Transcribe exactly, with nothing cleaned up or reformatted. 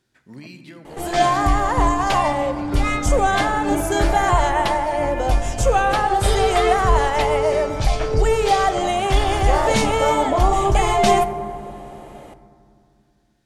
Read your words. Trying to survive, trying to stay alive. We are living in this.